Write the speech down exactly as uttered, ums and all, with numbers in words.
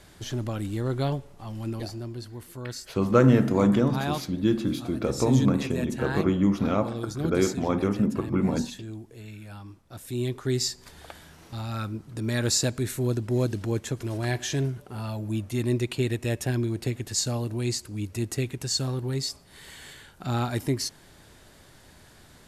Создание этого агентства свидетельствует о том значении, которое Южная Африка придает молодежной проблематике. Um, the matter set before the board. The board took no action. Uh, we did indicate at that time we would take it to solid waste. We did take it to solid waste. Uh, I think